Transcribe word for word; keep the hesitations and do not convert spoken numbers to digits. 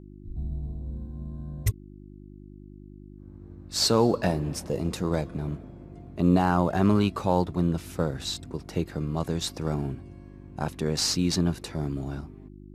So ends the interregnum, and now Emily Kaldwin the First will take her mother's throne after a season of turmoil.